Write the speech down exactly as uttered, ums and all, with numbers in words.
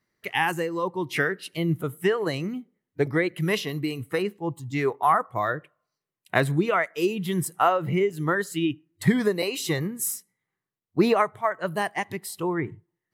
as a local church in fulfilling the Great Commission, being faithful to do our part, as we are agents of his mercy to the nations, we are part of that epic story.